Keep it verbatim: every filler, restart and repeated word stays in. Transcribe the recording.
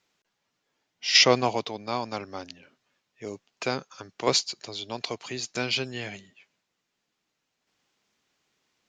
Schon retourna en Allemagne et obtint un poste dans une entreprise d'ingénierie.